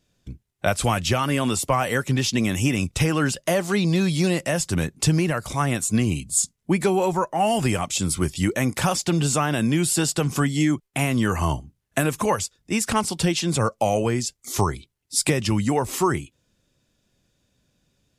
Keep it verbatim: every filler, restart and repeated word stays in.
That's why Johnny on the Spot Air Conditioning and Heating tailors every new unit estimate to meet our clients' needs. We go over all the options with you and custom design a new system for you and your home. And of course, these consultations are always free. Schedule your free